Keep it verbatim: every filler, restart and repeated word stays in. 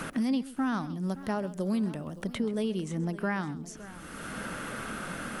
And then he frowned and looked out of the window at the two ladies in the grounds.